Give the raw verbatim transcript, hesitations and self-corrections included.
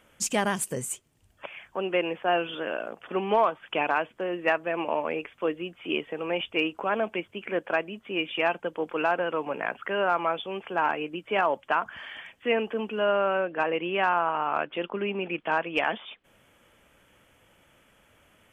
chiar astăzi? Un vernissaj frumos. Chiar astăzi avem o expoziție, se numește Icoană pe sticlă, tradiție și artă populară românească. Am ajuns la ediția a opta. Se întâmplă Galeria Cercului Militar Iași.